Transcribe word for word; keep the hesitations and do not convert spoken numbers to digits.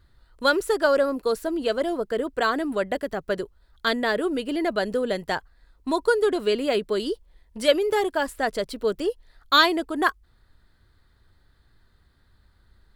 వంశగౌరవం కోసం ఎవరో ఒకరు ప్రాణం ఒడ్డక తప్పదు, అన్నారు మిగిలిన బంధువులంతా, ముకుందుడు వెలి అయిపోయి, జమీందారు కాస్తా చచ్చిపోతే, ఆయనకున్న